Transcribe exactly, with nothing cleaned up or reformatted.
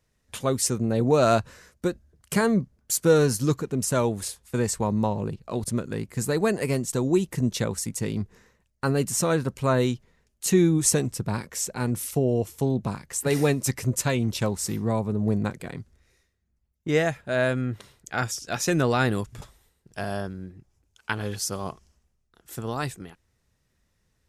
closer than they were. But can Spurs look at themselves for this one, Marley, ultimately? Because they went against a weakened Chelsea team and they decided to play two centre-backs and four full-backs. They went to contain Chelsea rather than win that game. Yeah, um, I, I seen the lineup um, and I just thought, for the life of me,